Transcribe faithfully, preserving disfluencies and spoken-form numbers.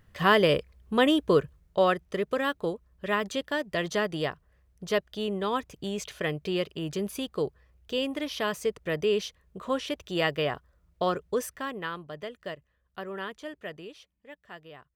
मेघालय, मणिपुर और त्रिपुरा को राज्य का दर्जा दिया, जबकि नॉर्थ ईस्ट फ़्रंटियर एजेंसी को केंद्र शासित प्रदेश घोषित किया गया और उसका नाम बदल कर अरुणाचल प्रदेश रखा गया।